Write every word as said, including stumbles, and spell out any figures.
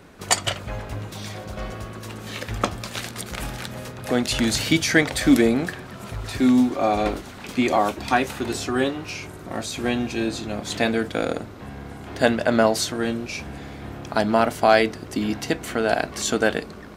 Going to use heat shrink tubing to uh, be our pipe for the syringe. Our syringe is, you know, standard uh, ten milliliter syringe. I modified the tip for that so that it